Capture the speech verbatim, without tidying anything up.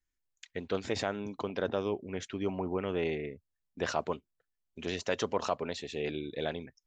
Entonces han contratado un estudio muy bueno de, de Japón. Entonces está hecho por japoneses el, el anime.